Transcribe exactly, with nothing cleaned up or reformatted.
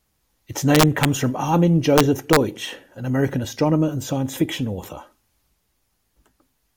Its name comes from Armin Joseph Deutsch, an American astronomer and science fiction author.